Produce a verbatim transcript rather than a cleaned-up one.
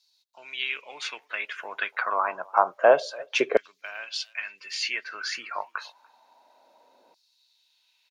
O'Meal also played for the Carolina Panthers, Chicago Bears, and the Seattle Seahawks.